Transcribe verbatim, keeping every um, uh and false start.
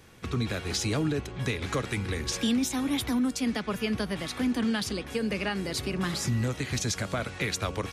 Oportunidades y outlet del Corte Inglés. Tienes ahora hasta un ochenta por ciento de descuento en una selección de grandes firmas. No dejes escapar esta oportunidad.